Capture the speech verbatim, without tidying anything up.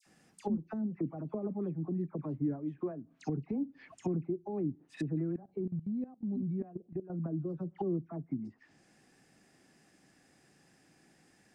importante para toda la población con discapacidad visual. ¿Por qué? Porque hoy se celebra el Día Mundial de las Baldosas Portátiles.